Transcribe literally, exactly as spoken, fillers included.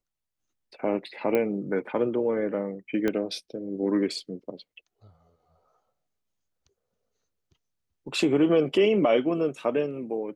잘 다른 네 다른 동호회랑 비교를 했을 때는 모르겠습니다. 혹시 그러면 게임 말고는 다른 뭐